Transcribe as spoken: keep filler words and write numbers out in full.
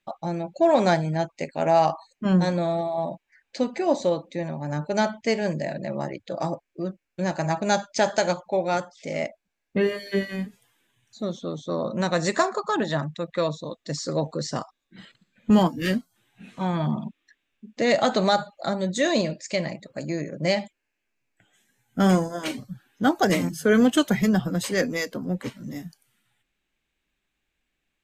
あの、コロナになってから、あうん。の、徒競走っていうのがなくなってるんだよね、割と。あ、う、なんかなくなっちゃった学校があって。ええ、そうそうそう。なんか時間かかるじゃん、徒競走ってすごくさ。まあね。うん。で、あと、ま、あの、順位をつけないとか言うよね。うんうん。なんかね、うん。それもちょっと変な話だよね、と思うけどね。